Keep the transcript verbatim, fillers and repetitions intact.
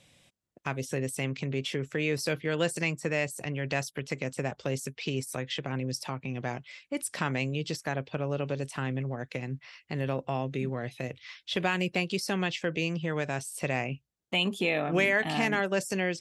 Obviously, the same can be true for you. So if you're listening to this and you're desperate to get to that place of peace, like Shibani was talking about, it's coming. You just got to put a little bit of time and work in, and it'll all be worth it. Shibani, thank you so much for being here with us today. Thank you. Where um, can our listeners